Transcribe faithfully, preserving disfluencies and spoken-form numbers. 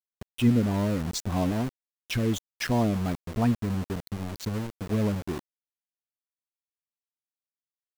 Jim and I and Starlight chose to try and make blank immigrants in ourselves well and good.